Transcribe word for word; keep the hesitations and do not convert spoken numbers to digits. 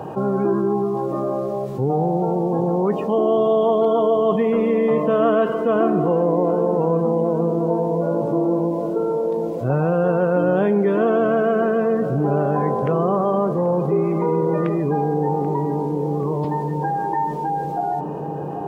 Hogyha vétettem valaha, engedd meg, drága bíróra.